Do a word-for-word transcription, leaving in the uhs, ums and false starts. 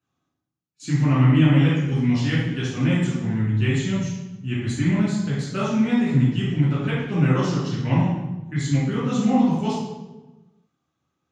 Σύμφωνα με μία μελέτη που δημοσιεύτηκε στο Nature Communications, οι επιστήμονες εξετάζουν μία τεχνική που μετατρέπει το νερό σε οξυγόνο, χρησιμοποιώντας μόνο το φως